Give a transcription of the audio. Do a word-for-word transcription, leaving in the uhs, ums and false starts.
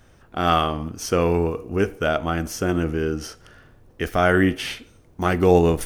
Um, so with that, my incentive is if I reach my goal of